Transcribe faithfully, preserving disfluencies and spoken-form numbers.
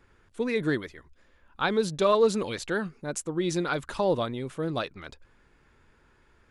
Fully agree with you. I'm as dull as an oyster. That's the reason I've called on you for enlightenment.